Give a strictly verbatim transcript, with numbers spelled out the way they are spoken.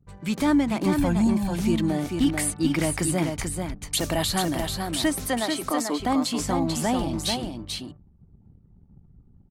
Witamy na infolinii firmy X Y Z. Przepraszamy, Przepraszamy. Wszyscy nasi konsultanci są zajęci.